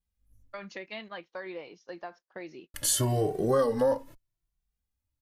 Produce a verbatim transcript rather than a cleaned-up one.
Grown chicken, like thirty days. Like that's crazy. So well, not